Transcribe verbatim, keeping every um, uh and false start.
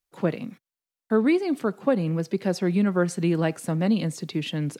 quitting. Her reason for quitting was because her university, like so many institutions,